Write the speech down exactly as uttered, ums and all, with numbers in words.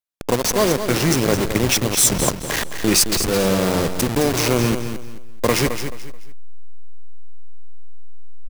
Православие – это жизнь ради конечного суда. То есть э, ты должен прожить